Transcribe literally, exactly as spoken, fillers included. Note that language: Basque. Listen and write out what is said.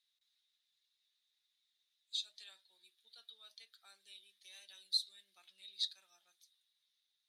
Esaterako, diputatu batek alde egitea eragin zuen barne liskar garratza.